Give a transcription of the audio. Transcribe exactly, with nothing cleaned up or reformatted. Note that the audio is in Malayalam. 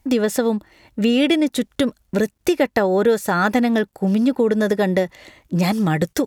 ദിവസവും വീടിന് ചുറ്റും വൃത്തികെട്ട ഓരോ സാധനങ്ങൾ കുമിഞ്ഞുകൂടുന്നത് കണ്ട് ഞാൻ മടുത്തു.